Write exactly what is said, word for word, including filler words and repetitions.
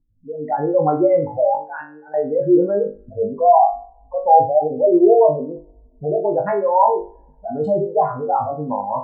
เรื่องการที่ต้องมาแย่งของกันอะไรอย่างเงี้ยคือทั้งนั้นผมก็ก็โตพอผมก็รู้ว่าผมผมก็ควรจะให้น้องแต่ไม่ใช่ทุกอย่างหรือเปล่าครับคุณหมอ